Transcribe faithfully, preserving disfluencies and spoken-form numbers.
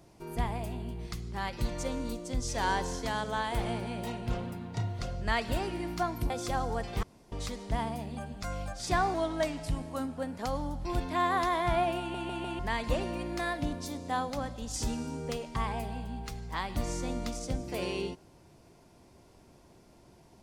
在它一阵一阵洒下来，那夜雨仿佛在笑我太痴呆，笑我泪珠滚滚头不抬。那夜雨哪里知道我的心悲哀，它一声一声飞。